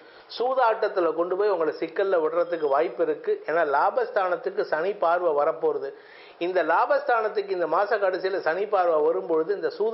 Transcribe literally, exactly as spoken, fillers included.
சூதாட்டத்தில் கொண்டு போய் உங்களை சிக்கலில் விடுறதுக்கு வாய்ப்பு இருக்குது. ஏன்னா லாபஸ்தானத்துக்கு சனி பார்வை வரப்போகிறது. இந்த லாபஸ்தானத்துக்கு இந்த மாத கடைசியில் சனி பார்வை வரும்பொழுது இந்த சூ